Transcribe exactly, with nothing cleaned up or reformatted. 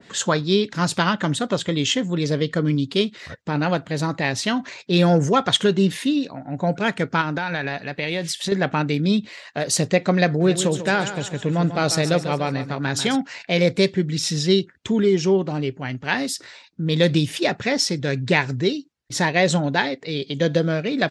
soyez transparent comme ça parce que les chiffres, vous les avez communiqués ouais. pendant votre présentation et on voit, parce que le défi, on, on comprend que pendant la, la, la période difficile de la pandémie, euh, c'était comme la bouée de sauvetage parce que tout le monde passait là pour avoir l'information. Elle était publicisée tous les jours dans les points de presse, mais le défi après, c'est de garder sa raison d'être et, et de demeurer la